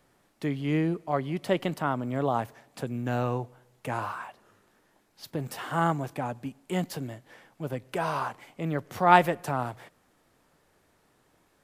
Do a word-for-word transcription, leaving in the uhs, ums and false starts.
Do you, are you taking time in your life to know God? Spend time with God. Be intimate with a God in your private time.